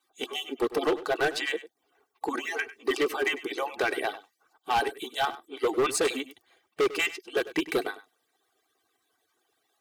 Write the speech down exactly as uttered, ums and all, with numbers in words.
ᱤᱧᱤᱧ ᱵᱚᱛᱚᱨᱚᱜ ᱠᱟᱱᱟ ᱡᱮ ᱠᱩᱨᱤᱭᱟᱨ ᱰᱮᱞᱤᱵᱷᱟᱨᱤ ᱵᱤᱞᱚᱢ ᱫᱟᱲᱮᱭᱟᱜᱼᱟ ᱟᱨ ᱤᱧᱟᱹᱜ ᱞᱚᱜᱚᱱ ᱥᱟᱺᱦᱤᱡ ᱯᱮᱠᱮᱡᱽ ᱞᱟᱹᱠᱛᱤᱜ ᱠᱟᱱᱟ।